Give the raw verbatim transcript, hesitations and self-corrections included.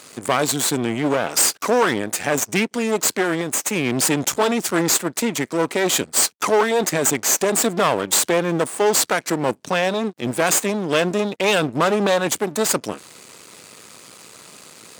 advisors in the U S, Corient has deeply experienced teams in twenty-three strategic locations. Corient has extensive knowledge spanning the full spectrum of planning, investing, lending, and money management discipline.